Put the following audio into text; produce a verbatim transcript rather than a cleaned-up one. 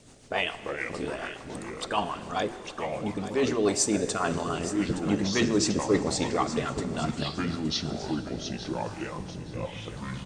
Bam. It's gone, right? It's gone. You can visually see the timeline. You can visually see the frequency drop down to nothing.